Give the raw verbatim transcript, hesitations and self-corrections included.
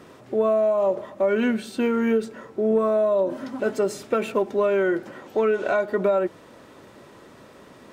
Wow, are you serious? Wow, that's a special player. What an acrobatic.